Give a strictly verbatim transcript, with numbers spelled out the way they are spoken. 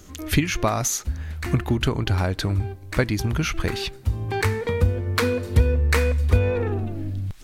Viel Spaß und gute Unterhaltung bei diesem Gespräch.